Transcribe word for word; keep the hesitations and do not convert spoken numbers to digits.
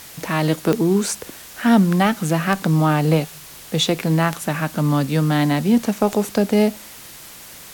متعلق به اوست هم نقض حق مؤلف به شکل نقض حق مادی و معنوی اتفاق افتاده